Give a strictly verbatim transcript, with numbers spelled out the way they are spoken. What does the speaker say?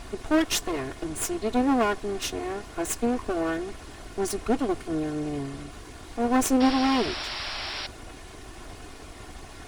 The porch there, and seated in a rocking chair, husking corn, was a good-looking young man. Or was he middle-aged?